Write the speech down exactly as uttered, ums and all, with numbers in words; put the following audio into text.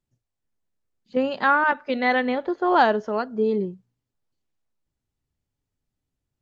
Gente, ah, porque não era nem o teu celular, era o celular dele.